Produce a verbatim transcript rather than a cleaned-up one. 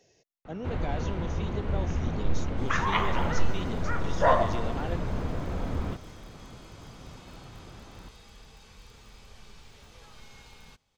En una casa, una filla, prou filles. Dues filles, massa filles. Tres filles i la mare...